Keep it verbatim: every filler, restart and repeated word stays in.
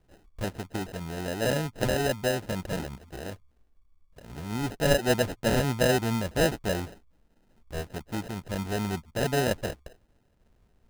Persecution will terrible sentiments there. And you start with a stern vote in the first place. Persecution comes in with double effect.